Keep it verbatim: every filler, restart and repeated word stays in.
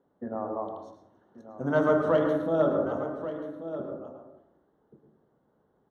in our lives. And then as I prayed further, as I prayed further,